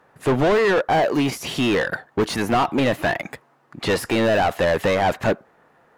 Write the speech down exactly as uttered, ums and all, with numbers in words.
The Warrior, at least here, which does not mean a thing, just getting that out there, they have put